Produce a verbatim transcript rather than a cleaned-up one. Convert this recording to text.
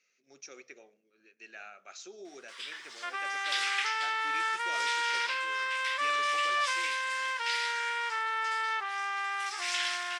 mucho, viste, con, de, de la basura, también, viste, porque esta cosa de, tan turístico a veces como que pierde un poco la esencia, ¿no?